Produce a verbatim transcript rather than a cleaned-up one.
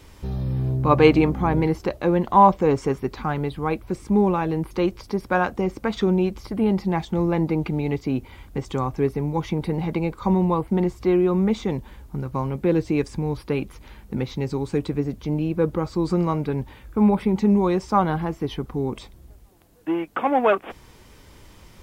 Barbadian Prime Minister Owen Arthur says the time is right for small island states to spell out their special needs to the international lending community. Mister Arthur is in Washington heading a Commonwealth ministerial mission on the vulnerability of small states. The mission is also to visit Geneva, Brussels and London. From Washington, Roy Asana has this report. The Commonwealth